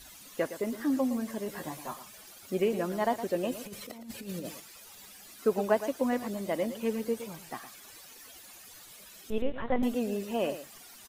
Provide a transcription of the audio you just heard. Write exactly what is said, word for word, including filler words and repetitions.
직접 항복문서를 받아서 이를 명나라 조정에 제출한 뒤에 도공과 책봉을 받는다는 계획을 세웠다. 이를 받아내기 위해